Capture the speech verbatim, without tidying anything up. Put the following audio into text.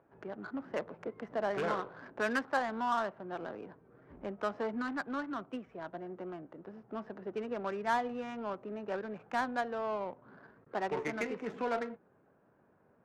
piernas, no sé, pues que, que estará de claro. moda, pero no está de moda defender la vida. Entonces no es no es noticia aparentemente. Entonces no sé, pues se tiene que morir alguien o tiene que haber un escándalo para que sea noticia. Porque creen que solamente